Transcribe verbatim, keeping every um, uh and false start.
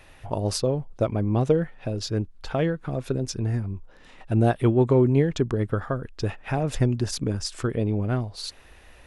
Also, that my mother has entire confidence in him, and that it will go near to break her heart to have him dismissed for anyone else.